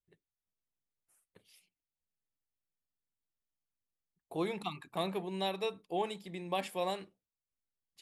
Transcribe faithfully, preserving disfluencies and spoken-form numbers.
Koyun kanka. Kanka bunlarda on iki bin baş falan